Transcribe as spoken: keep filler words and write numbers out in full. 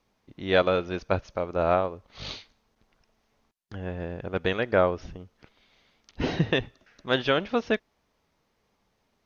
E ela às vezes participava da aula. É, ela é bem legal, assim. Mas de onde você.